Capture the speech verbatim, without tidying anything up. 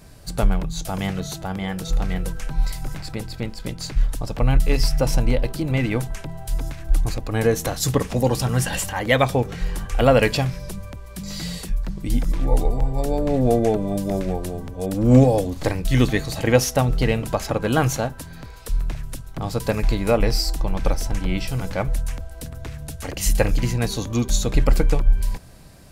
Spameando, spameando, spameando, spameando. Bien, bien, bien. Vamos a poner esta sandía aquí en medio. Vamos a poner esta súper poderosa nuez hasta allá abajo a la derecha. Y wow, wow, wow, wow, wow, wow, wow, wow, wow, wow. Tranquilos, viejos. Arriba se están queriendo pasar de lanza. Vamos a tener que ayudarles con otra Sandiation acá, para que se tranquilicen esos dudes. Ok, perfecto.